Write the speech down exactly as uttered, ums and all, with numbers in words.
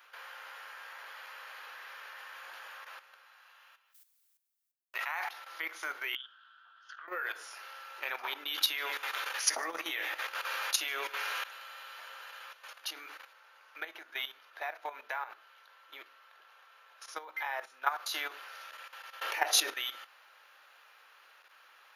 The app fixes the screws, and we need to screw here to to make the platform down, you, so as not to touch the